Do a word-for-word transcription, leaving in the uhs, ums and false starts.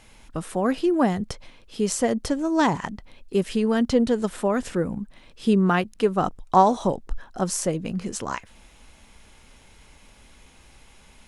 Before he went, he said to the lad if he went into the fourth room, he might give up all hope of saving his life.